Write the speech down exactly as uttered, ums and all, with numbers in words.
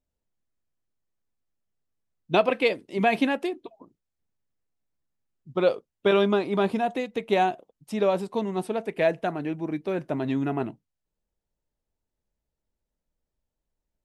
No, porque imagínate, tú, pero, pero ima- imagínate, te queda, si lo haces con una sola, te queda el tamaño del burrito del tamaño de una mano.